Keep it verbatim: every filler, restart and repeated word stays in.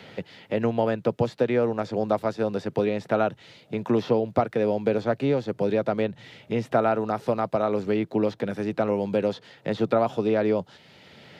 en un momento posterior, una segunda fase donde se podría instalar incluso un parque de bomberos aquí, o se podría también instalar una zona para los vehículos que necesitan los bomberos en su trabajo diario.